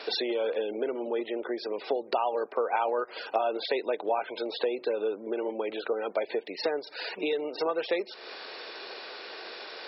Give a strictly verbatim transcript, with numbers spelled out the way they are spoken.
to see a, a minimum wage increase of a full dollar per hour. Uh, in a state like Washington State, uh, the minimum wage is going up by fifty cents. In some other states,